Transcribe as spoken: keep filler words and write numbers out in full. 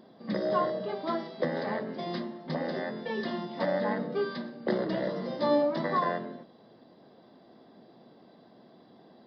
The pumpkin was enchanted, the baby had landed, the mist for a hop.